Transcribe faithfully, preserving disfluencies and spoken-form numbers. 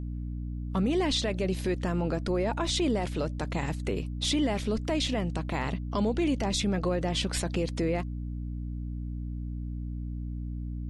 A Millás reggeli főtámogatója a Schiller Flotta Kft. Schiller Flotta és Rent-A-Car, a mobilitási megoldások szakértője.